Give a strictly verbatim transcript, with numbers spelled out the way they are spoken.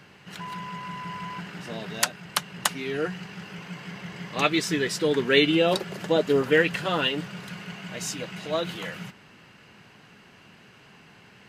There's all that here. Obviously they stole the radio, but they were very kind. I see a plug here.